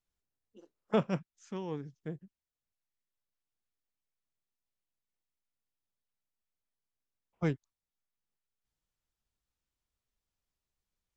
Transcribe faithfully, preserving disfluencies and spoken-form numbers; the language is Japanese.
そうですね。はい。